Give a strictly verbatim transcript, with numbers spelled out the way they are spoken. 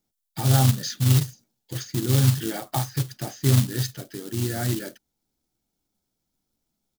Adam Smith osciló entre la aceptación de esta teoría y la